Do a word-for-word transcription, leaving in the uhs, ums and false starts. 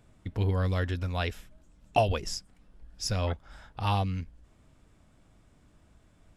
people who are larger than life always. So, um,